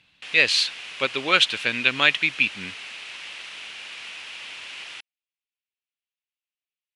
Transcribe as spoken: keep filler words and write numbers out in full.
Yes, but the worst offender might be beaten.